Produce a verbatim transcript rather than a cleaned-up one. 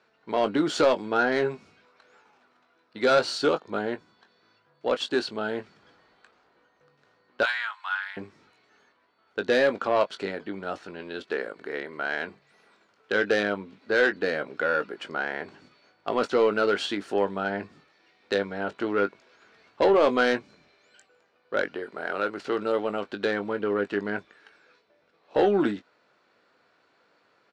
Come on, do something, man. You guys suck, man. Watch this, man. Damn, man. The damn cops can't do nothing in this damn game, man. They're damn, they're damn garbage, man. I'm gonna throw another C four, man. Damn, man, I threw that. Hold on, man. Right there, man. Let me throw another one out the damn window right there, man. Holy.